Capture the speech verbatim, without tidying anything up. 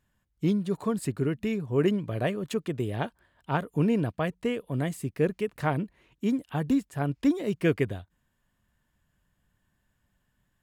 ᱤᱧ ᱡᱚᱠᱷᱚᱱ ᱥᱤᱠᱤᱩᱨᱤᱴᱤ ᱦᱚᱲᱤᱧ ᱵᱟᱰᱟᱭ ᱚᱪᱚ ᱠᱮᱫᱮᱭᱟ ᱟᱨ ᱩᱱᱤ ᱱᱟᱯᱟᱭᱛᱮ ᱚᱱᱟᱭ ᱥᱤᱠᱟᱹᱨ ᱠᱮᱫ ᱠᱷᱟᱱ ᱤᱧ ᱟᱹᱰᱤ ᱥᱟᱹᱱᱛᱤᱧ ᱟᱹᱭᱠᱟᱹᱣ ᱠᱮᱫᱟ ᱾